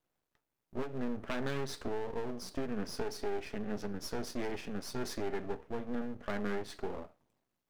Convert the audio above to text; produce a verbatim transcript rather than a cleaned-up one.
Wignan Primary School Old Student Association is an association associated with Wignan Primary School.